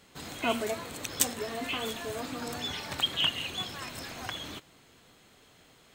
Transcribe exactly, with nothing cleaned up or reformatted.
Dobra, dobra,